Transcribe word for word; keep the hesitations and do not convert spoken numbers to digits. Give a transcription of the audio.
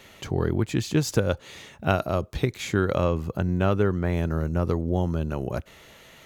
which is just a, a a picture of another man or another woman or what